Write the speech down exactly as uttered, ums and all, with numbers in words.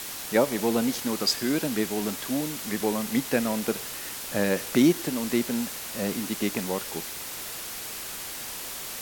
Ja, wir wollen nicht nur das hören, wir wollen tun, wir wollen miteinander äh, beten und eben äh, in die Gegenwart Gottes.